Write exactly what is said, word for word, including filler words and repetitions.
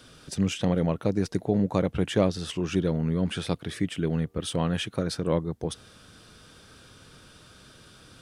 Nu știu ce am remarcat, este cu omul care apreciază slujirea unui om și sacrificiile unei persoane și care se roagă post